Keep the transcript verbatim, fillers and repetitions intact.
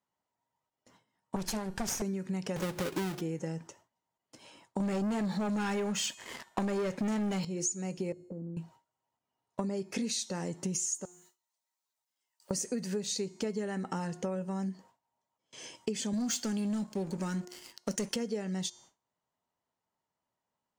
Atyánk, köszönjük neked a te ígédet, amely nem homályos, amelyet nem nehéz megérteni, amely kristálytiszta. Az üdvösség kegyelem által van, és a mostani napokban a te kegyelmes